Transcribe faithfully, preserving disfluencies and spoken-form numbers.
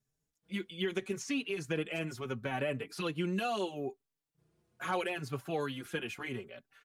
you, you're the conceit is that it ends with a bad ending. So like you know how it ends before you finish reading it.